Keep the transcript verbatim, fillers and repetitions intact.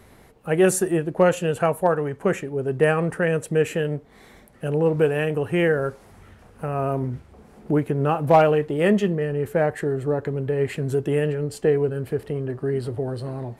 I guess the, the question is, how far do we push it with a down transmission and a little bit of angle here? Um, we can not violate the engine manufacturer's recommendations that the engine stay within fifteen degrees of horizontal.